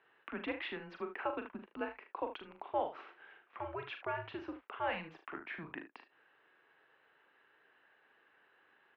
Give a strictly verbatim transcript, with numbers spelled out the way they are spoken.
Projections were covered with black cotton cloth, from which branches of pines protruded.